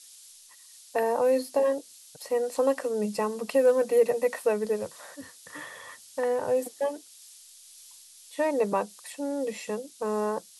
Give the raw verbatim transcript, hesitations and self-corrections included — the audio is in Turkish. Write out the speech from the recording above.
Eee, o yüzden senin sana kızmayacağım bu kez ama diğerinde kızabilirim. Eee, o yüzden şöyle bak, şunu düşün. Eee